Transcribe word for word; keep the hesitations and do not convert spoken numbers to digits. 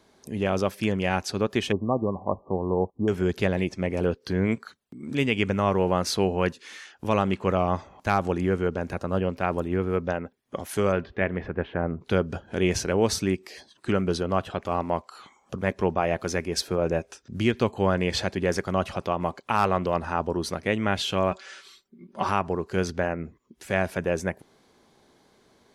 ugye az a film játszódott, és egy nagyon hasonló jövőt jelenít meg előttünk. Lényegében arról van szó, hogy valamikor a távoli jövőben, tehát a nagyon távoli jövőben a Föld természetesen több részre oszlik, különböző nagyhatalmak megpróbálják az egész Földet birtokolni, és hát ugye ezek a nagyhatalmak állandóan háborúznak egymással, a háború közben felfedeznek